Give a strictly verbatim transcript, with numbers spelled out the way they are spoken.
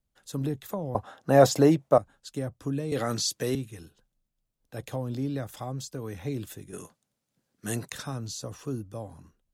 som blir kvar när jag slipar ska jag polera en spegel där Karin Lilja framstår i helfigur med en krans av sju barn